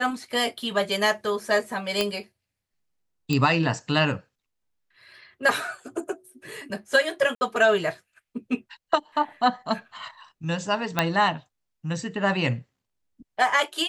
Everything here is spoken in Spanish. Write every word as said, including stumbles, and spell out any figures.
música aquí, vallenato, salsa, merengue. Y bailas, claro. No, no, soy un tronco para bailar. No sabes bailar, no se te da bien. Aquí